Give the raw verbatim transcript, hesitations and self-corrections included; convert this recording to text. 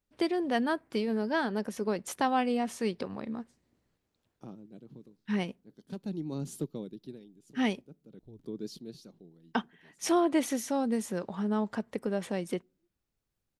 ってるんだなっていうのが、なんかすごい伝わりやすいと思います。ああ、なるほど。はい。なんか肩に回すとかはできないんですもんね。はい。だったら口頭で示した方がいいってあ、ことですか？そうです、そうです。お花を買ってください。絶